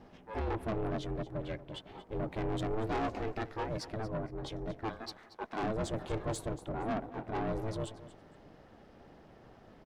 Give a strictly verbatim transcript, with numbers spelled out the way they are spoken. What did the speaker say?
en la formulación de proyectos. Y lo que nos hemos dado cuenta acá es que la gobernación de Cajas, a través de su equipo estructurador, a través de esos